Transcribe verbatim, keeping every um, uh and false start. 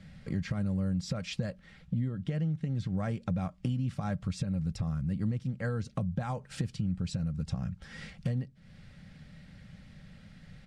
You're trying to learn such that you're getting things right about eighty-five percent of the time, that you're making errors about fifteen percent of the time. And